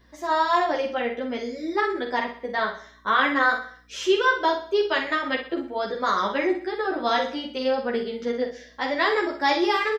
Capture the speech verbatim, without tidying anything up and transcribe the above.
சார வழிபடட்டும், எல்லாம் கரெக்ட் தான். ஆனா சிவ பக்தி பண்ணா மட்டும் போதுமா? அவளுக்குன்னு ஒரு வாழ்க்கை தேவைப்படுகின்றது. அதனால் நம்ம கல்யாணம்